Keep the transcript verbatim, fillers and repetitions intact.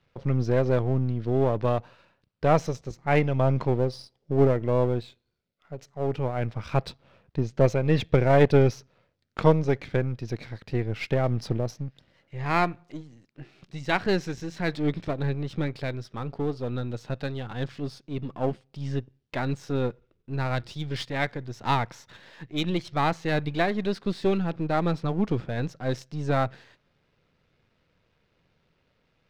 auf einem sehr, sehr hohen Niveau, aber das ist das eine Manko, was Oda, glaube ich, als Autor einfach hat, Dies, dass er nicht bereit ist, konsequent diese Charaktere sterben zu lassen. Ja, die Sache ist, es ist halt irgendwann halt nicht mal ein kleines Manko, sondern das hat dann ja Einfluss eben auf diese ganze narrative Stärke des Arcs. Ähnlich war es ja, die gleiche Diskussion hatten damals Naruto-Fans, als dieser